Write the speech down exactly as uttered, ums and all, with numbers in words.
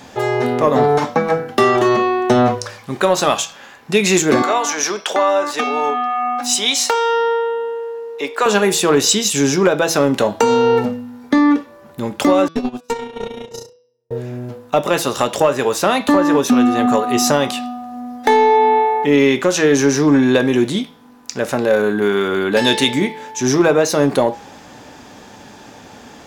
Pardon. Donc comment ça marche? Dès que j'ai joué l'accord, je joue trois, zéro, six. Et quand j'arrive sur le six, je joue la basse en même temps. Donc trois, zéro, six. Après, ça sera trois, zéro, cinq. trois, zéro sur la deuxième corde et cinq. Et quand je, je joue la mélodie, la fin de la, le, la note aiguë, je joue la basse en même temps.